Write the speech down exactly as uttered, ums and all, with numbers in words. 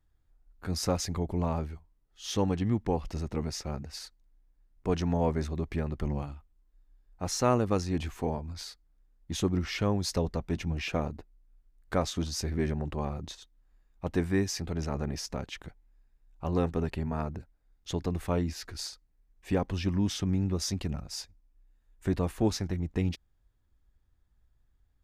Cansaço incalculável, soma de mil portas atravessadas, pó de móveis rodopiando pelo ar. A sala é vazia de formas, e sobre o chão está o tapete manchado, cascos de cerveja amontoados, a T V sintonizada na estática, a lâmpada queimada, soltando faíscas, fiapos de luz sumindo assim que nascem, feito a força intermitente